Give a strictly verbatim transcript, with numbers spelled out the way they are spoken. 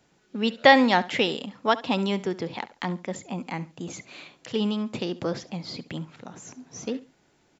Return your tray. What can you do to help uncles and aunties cleaning tables and sweeping floors? See?